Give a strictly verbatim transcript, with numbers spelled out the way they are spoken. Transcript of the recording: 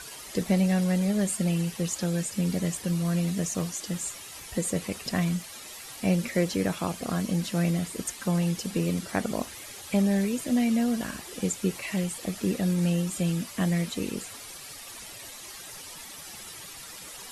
depending on when you're listening. If you're still listening to this the morning of the solstice Pacific time, I encourage you to hop on and join us. It's going to be incredible. And the reason I know that is because of the amazing energies